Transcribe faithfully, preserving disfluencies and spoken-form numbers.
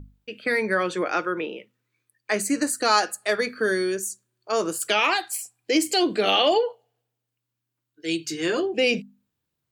caring girls you will ever meet. I see the Scots every cruise. Oh, the Scots? They still go? They do? They